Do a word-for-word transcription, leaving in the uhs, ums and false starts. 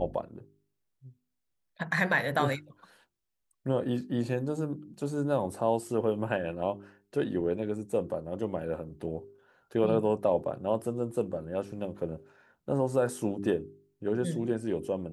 盗版的，还还买得到那种？没有以以前就是就是那种超市会卖的，然后就以为那个是正版，然后就买了很多，结果那个嗯都是盗版，然后真正正版的要去那种可能那时候是在书店，有一些书嗯店是有专门。